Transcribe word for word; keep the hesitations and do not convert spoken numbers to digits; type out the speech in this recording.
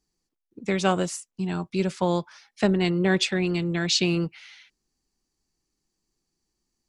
there's all this, you know, beautiful feminine nurturing and nourishing